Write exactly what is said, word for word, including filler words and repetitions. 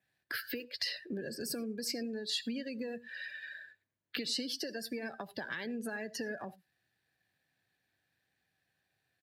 quickt. Das ist so ein bisschen eine schwierige Geschichte, dass wir auf der einen Seite auf